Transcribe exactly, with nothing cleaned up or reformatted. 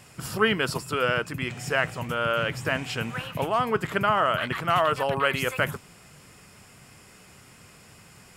three missiles to uh, to be exact on the extension, along with the Kanara, and the Kanara is already effective.